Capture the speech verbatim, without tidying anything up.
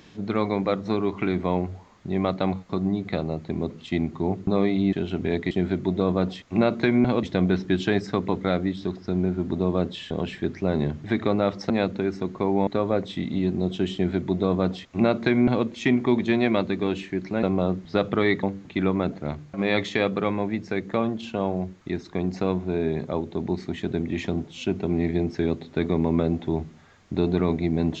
drogą bardzo ruchliwą. Nie ma tam chodnika na tym odcinku. No i żeby jakieś wybudować, na tym tam bezpieczeństwo poprawić, to chcemy wybudować oświetlenie. Wykonawca to jest około i jednocześnie wybudować na tym odcinku, gdzie nie ma tego oświetlenia, ma za projektą kilometra. Jak się Abromowice kończą, jest końcowy autobusu siedemdziesiąt trzy, to mniej więcej od tego momentu do drogi Męczyńskiej.